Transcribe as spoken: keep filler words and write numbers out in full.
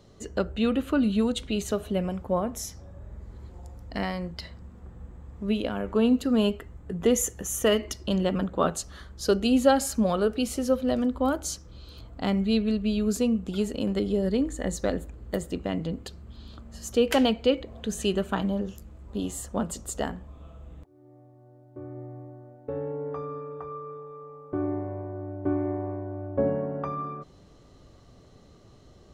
A beautiful huge piece of lemon quartz, and we are going to make this set in lemon quartz. So these are smaller pieces of lemon quartz, and we will be using these in the earrings as well as the pendant. So stay connected to see the final piece once it's done.